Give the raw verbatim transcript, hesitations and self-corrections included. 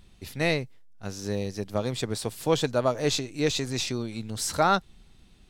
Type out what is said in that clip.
לפני, אז זה דברים שבסופו של דבר יש, יש איזושהי נוסחה,